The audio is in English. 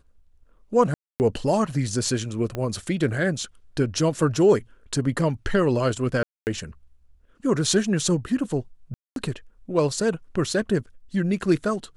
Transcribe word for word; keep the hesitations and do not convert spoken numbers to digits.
One has to applaud these decisions with one's feet and hands, to jump for joy, to become paralyzed with admiration. Your decision is so beautiful, delicate, well said, perceptive, uniquely felt.